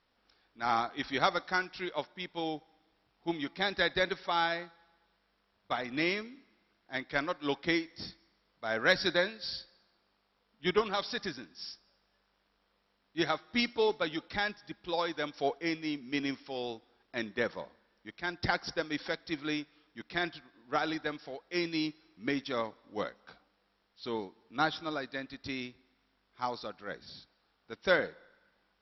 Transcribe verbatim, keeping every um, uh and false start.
Now, if you have a country of people whom you can't identify by name and cannot locate by residence, you don't have citizens. You have people, but you can't deploy them for any meaningful endeavor. You can't tax them effectively. You can't rally them for any major work. So, national identity, house address. The third,